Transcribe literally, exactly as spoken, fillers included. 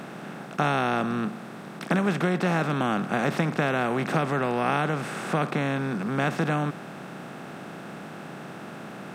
Um, and it was great to have him on. I think that uh, we covered a lot of fucking methadone